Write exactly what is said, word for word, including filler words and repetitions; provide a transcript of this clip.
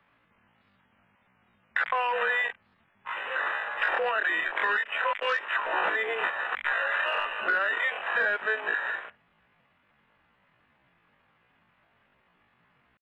Charlie twenty-three, Charlie twenty, nine seven.